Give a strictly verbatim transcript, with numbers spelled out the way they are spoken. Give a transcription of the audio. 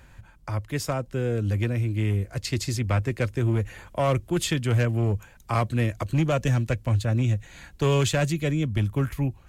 आपके साथ लगे रहेंगे अच्छी अच्छी सी बातें करते हुए और कुछ जो है वो आपने अपनी बातें हम तक पहुंचानी है तो शाह जी करिए बिल्कुल ट्रू